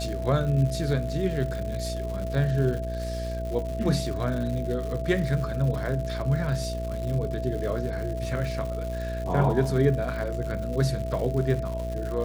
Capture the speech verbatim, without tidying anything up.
喜欢计算机是肯定喜欢，但是我不喜欢那个编程，可能我还谈不上喜欢，因为我对这个了解还是比较少的。但是我觉得作为一个男孩子，可能我喜欢捣鼓电脑，比如说